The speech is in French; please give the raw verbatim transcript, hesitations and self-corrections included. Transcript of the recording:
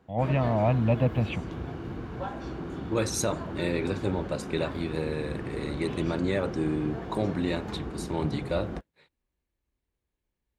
On revient à l'adaptation. Ouais, c'est ça, euh, exactement, parce qu'il arrive, euh, euh, il y a des manières de combler un petit peu son handicap.